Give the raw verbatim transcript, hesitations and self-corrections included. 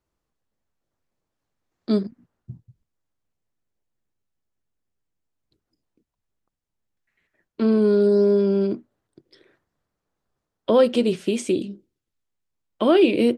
Ujú. Mm, ¡ay, qué difícil! ¡Ay!